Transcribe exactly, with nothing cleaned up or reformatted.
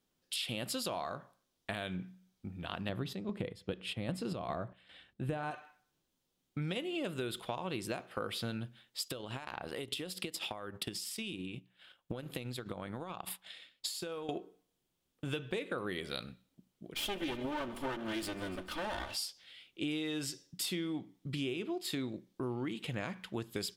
chances are, and not in every single case, but chances are that many of those qualities that person still has. It just gets hard to see when things are going rough. So the bigger reason, which should be a more important reason than the cost, is to be able to reconnect with this